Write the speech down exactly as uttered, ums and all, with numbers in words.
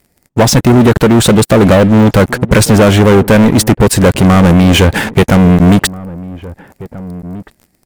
vlastne tí ľudia, ktorí už sa dostali k albumu, tak presne zažívajú ten istý pocit, aký máme my, že je tam mix, je tam mix